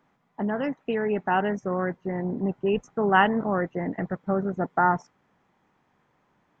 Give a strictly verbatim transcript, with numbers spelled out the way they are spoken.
Another theory about its origin negates the Latin origin and proposes a Basque.